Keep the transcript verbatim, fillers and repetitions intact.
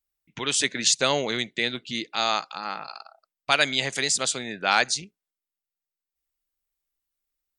por eu ser cristão, eu entendo que, a, a, para mim, a referência de masculinidade